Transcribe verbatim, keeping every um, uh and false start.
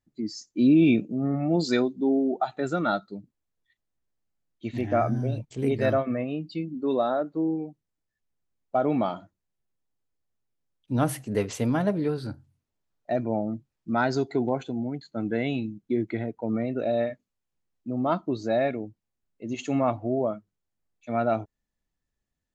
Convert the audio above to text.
e um museu do artesanato, que fica Ah, bem que legal. literalmente do lado para o mar. Nossa, que deve ser maravilhoso. É bom. Mas o que eu gosto muito também, e o que eu recomendo, é no Marco Zero, existe uma rua chamada